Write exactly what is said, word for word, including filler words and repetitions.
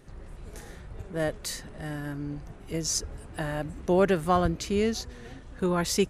that um, is a board of volunteers who are seeking